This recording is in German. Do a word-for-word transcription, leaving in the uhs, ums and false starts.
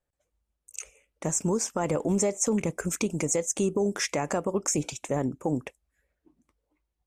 Das muss bei der Umsetzung der künftigen Gesetzgebung stärker berücksichtigt werden. Punkt.